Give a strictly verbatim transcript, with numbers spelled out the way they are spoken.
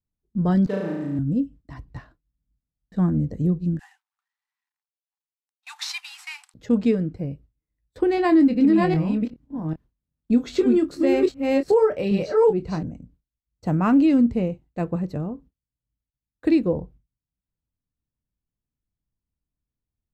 먼저 가는 놈이 낫다. 죄송합니다. 욕인가요? 육십이 세 조기 은퇴. 손해나는 느낌이에요. 육십육 세 for a retirement. 자, 만기 은퇴라고 하죠. 그리고